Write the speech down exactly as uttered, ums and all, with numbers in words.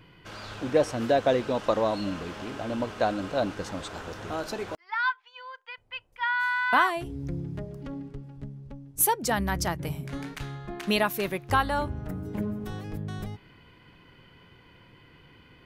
उद्या संध्याकाळी किंवा परवा मुंबईत येईल आणि मग त्यानंतर अंत्यसंस्कार होतील. बाय. सब जानना चाहते हैं मेरा फेवरेट कलर,